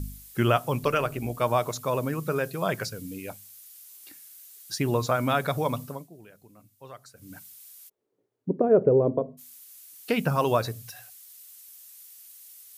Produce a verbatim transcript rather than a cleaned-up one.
kyllä on todellakin mukavaa, koska olemme jutelleet jo aikaisemmin ja silloin saimme aika huomattavan kuulijakunnan osaksemme. Mutta ajatellaanpa, keitä haluaisit